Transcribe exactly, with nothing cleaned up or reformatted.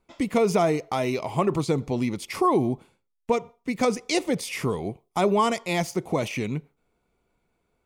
because I, I one hundred percent believe it's true, but because if it's true, I want to ask the question,